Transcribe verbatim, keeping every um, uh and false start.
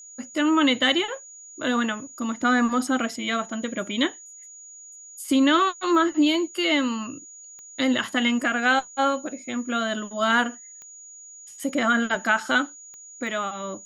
cuestión monetaria, bueno, bueno, como estaba de moza recibía bastante propina, sino más bien que mm, el- hasta el encargado, por ejemplo, del lugar se quedaba en la caja, pero